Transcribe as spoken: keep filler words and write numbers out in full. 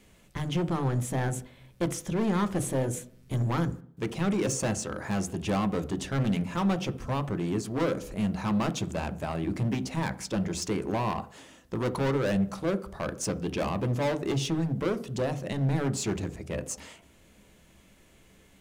Andrew Bowen says it's three offices in one. The county assessor has the job of determining how much a property is worth and how much of that value can be taxed under state law. The recorder and clerk parts of the job involve issuing birth, death, and marriage certificates